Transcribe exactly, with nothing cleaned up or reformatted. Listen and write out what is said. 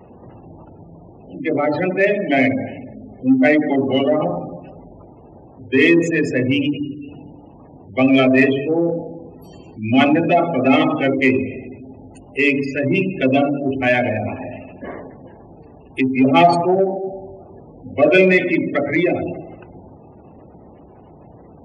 उनके भाषण से मैं उनका एक कोट बोल रहा हूं। देर से सही बांग्लादेश को मान्यता प्रदान करके एक सही कदम उठाया गया है। इतिहास को बदलने की प्रक्रिया